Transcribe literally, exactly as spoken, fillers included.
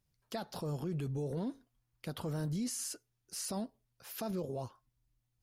quatre rue de Boron, quatre-vingt-dix, cent, Faverois